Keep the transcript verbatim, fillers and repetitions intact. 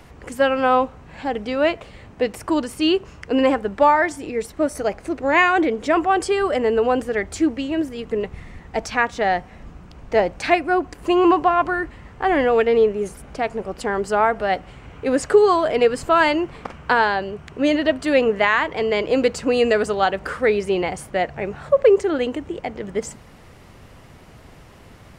because I don't know how to do it, but it's cool to see. And then they have the bars that you're supposed to like flip around and jump onto, and then the ones that are two beams that you can attach a the tightrope thingamabobber. I don't know what any of these technical terms are, but it was cool and it was fun. Um, we ended up doing that, and then in between there was a lot of craziness that I'm hoping to link at the end of this